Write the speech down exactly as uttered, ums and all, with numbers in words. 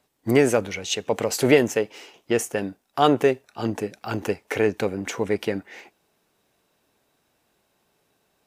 Nie zadłużać się, po prostu więcej. Jestem anty, anty, antykredytowym człowiekiem.